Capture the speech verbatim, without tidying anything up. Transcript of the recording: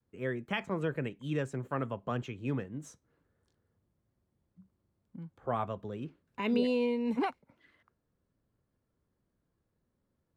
The area Taxxons aren't going to eat us in front of a bunch of humans. Probably. I mean,